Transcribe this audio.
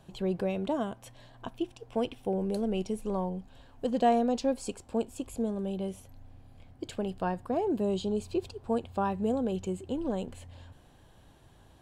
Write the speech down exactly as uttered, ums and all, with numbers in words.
three gram darts are fifty point four millimeters long, with a diameter of six point six millimeters. The twenty-five gram version is fifty point five millimeters in length,